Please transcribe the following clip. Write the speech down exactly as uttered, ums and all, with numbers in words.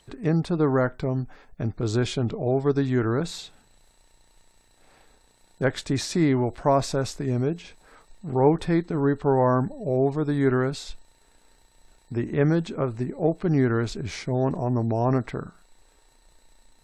into the rectum and positioned over the uterus. X T C will process the image, rotate the repro arm over the uterus. The image of the open uterus is shown on the monitor.